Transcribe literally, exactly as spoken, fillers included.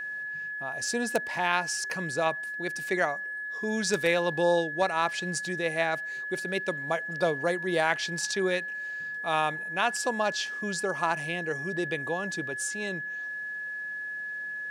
Uh, as soon as the pass comes up, we have to figure out who's available, what options do they have. We have to make the, the right reactions to it. Um, not so much who's their hot hand or who they've been going to, but seeing